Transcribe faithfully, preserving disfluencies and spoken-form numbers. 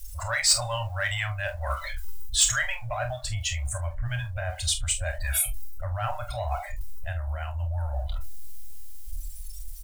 Grace Alone Radio Network, streaming Bible teaching from a primitive Baptist perspective, around the clock and around the world.